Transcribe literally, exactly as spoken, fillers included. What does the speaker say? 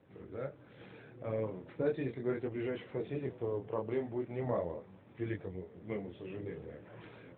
Да? Кстати, если говорить о ближайших соседях, то проблем будет немало, к великому моему сожалению.